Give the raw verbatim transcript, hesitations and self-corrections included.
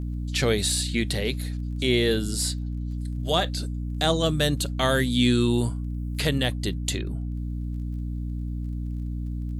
choice you take is, what element are you connected to?